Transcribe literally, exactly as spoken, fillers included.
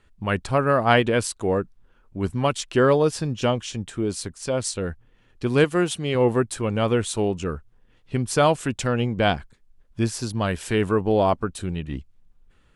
my Tatar-eyed escort, with much garrulous injunction to his successor, delivers me over to another soldier, himself returning back. This is my favorable opportunity.